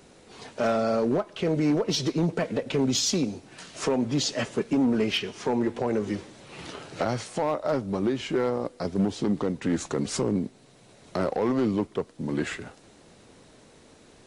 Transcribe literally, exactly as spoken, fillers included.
Uh, what can be, what is the impact that can be seen from this effort in Malaysia, from your point of view? As far as Malaysia, as a Muslim country is concerned, I always looked up to Malaysia.